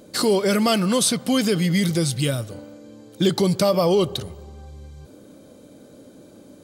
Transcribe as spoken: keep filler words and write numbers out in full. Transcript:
Dijo, hermano, no se puede vivir desviado. Le contaba a otro.